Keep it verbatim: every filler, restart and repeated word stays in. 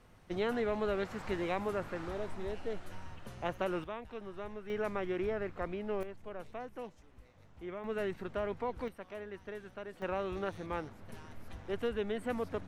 Mañana y vamos a ver si es que llegamos hasta el noroccidente, hasta los bancos. Nos vamos a ir, la mayoría del camino es por asfalto y vamos a disfrutar un poco y sacar el estrés de estar encerrados una semana. Esto es Demencia Moto